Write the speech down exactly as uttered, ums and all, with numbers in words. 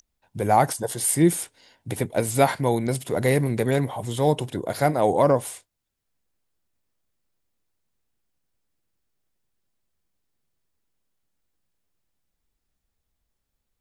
بالعكس، ده في الصيف بتبقى الزحمة والناس بتبقى جاية من جميع المحافظات وبتبقى خانقة وقرف.